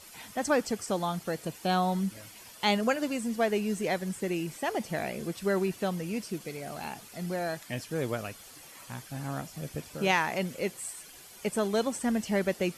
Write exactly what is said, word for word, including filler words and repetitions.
That's why it took so long for it to film. Yeah. And one of the reasons why they use the Evans City Cemetery, which where we filmed the YouTube video at, and where and it's really what like half an hour outside of Pittsburgh. Yeah, and it's it's a little cemetery, but they